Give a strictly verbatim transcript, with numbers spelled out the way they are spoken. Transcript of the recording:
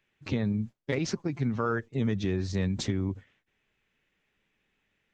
can basically convert images into